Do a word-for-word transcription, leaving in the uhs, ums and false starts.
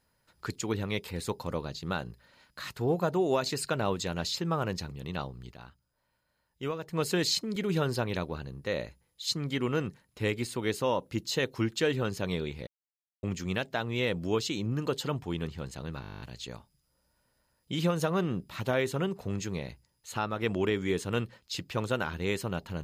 그쪽을 향해 계속 걸어가지만 가도 가도 오아시스가 나오지 않아 실망하는 장면이 나옵니다. 이와 같은 것을 신기루 현상이라고 하는데, 신기루는 대기 속에서 빛의 굴절 현상에 의해 공중이나 땅 위에 무엇이 있는 것처럼 보이는 현상을 말하죠. 이 현상은 바다에서는 공중에, 사막의 모래 위에서는 지평선 아래에서 나타난다.